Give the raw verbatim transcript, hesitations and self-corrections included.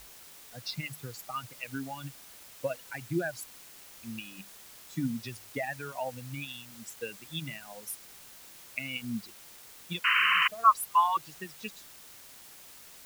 a chance to respond to everyone, but I do have me to just gather all the names, the, the emails, and, you know, start off small, just as, just